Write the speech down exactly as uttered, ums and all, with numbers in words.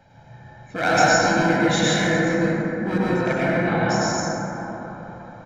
for us to be able to share with everyone else.